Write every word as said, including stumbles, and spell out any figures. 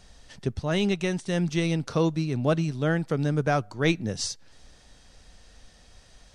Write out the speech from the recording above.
to playing against M J and Kobe and what he learned from them about greatness.